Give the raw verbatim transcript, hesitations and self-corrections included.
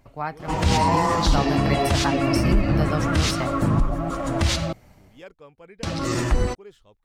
quatre del decret setanta-cinc de dos mil set.